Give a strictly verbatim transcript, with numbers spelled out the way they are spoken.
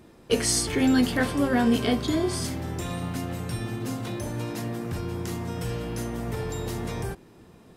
Extremely careful around the edges.